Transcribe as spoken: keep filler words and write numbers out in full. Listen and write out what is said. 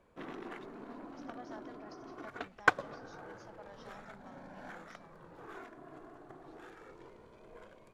Està basat en restes fragmentàries i sovint s'ha barrejat amb el Miocè.